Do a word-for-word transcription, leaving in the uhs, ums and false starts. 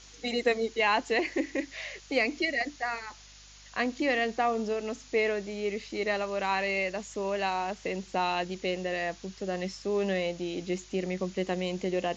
Spirito mi piace. Sì, anch'io in realtà anch'io in realtà un giorno spero di riuscire a lavorare da sola senza dipendere appunto da nessuno e di gestirmi completamente gli orari